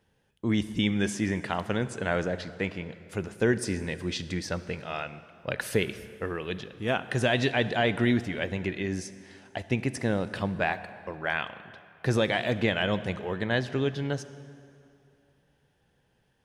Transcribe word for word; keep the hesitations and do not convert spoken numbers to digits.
we theme this season confidence, and I was actually thinking for the third season if we should do something on like faith or religion. Yeah. Because I, just, I I agree with you. I think it is. I think it's gonna come back around. Because like I, again, I don't think organized religion